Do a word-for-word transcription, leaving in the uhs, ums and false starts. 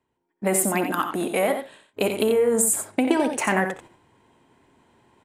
this might not be it. It is maybe like ten or